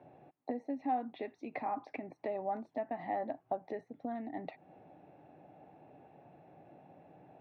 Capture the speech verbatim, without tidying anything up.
This is how gypsy cops can stay one step ahead of discipline and